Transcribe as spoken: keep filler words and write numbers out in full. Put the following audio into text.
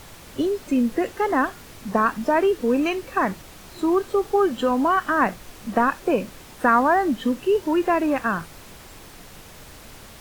ᱤᱧ ᱪᱤᱱᱛᱟᱹᱜ ᱠᱟᱱᱟ ᱫᱟᱜ ᱡᱟᱹᱲᱤ ᱦᱩᱭ ᱞᱮᱱᱠᱷᱟᱱ ᱥᱩᱨ ᱥᱩᱯᱩᱨ ᱡᱚᱢᱟᱜ ᱟᱨ ᱫᱟᱜ ᱛᱮ ᱥᱟᱶᱟᱨᱟᱱ ᱡᱷᱩᱸᱠᱤ ᱦᱩᱭ ᱫᱟᱲᱮᱭᱟᱜᱼᱟ ᱾